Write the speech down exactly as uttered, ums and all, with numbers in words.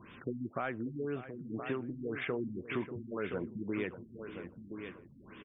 twenty-five years until we were showing the true colors and